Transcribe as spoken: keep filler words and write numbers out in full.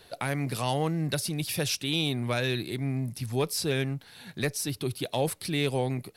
einem Grauen, das sie nicht verstehen, weil eben die Wurzeln letztlich durch die Aufklärung